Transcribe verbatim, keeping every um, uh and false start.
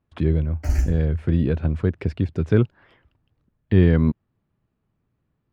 styrker nu, øh, fordi at han frit kan skifte til. Øh,